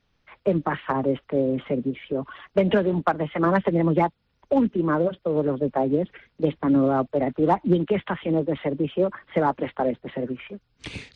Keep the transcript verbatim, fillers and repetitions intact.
en pasar este servicio. Dentro de un par de semanas tendremos ya ultimados todos los detalles de esta nueva operativa y en qué estaciones de servicio se va a prestar este servicio.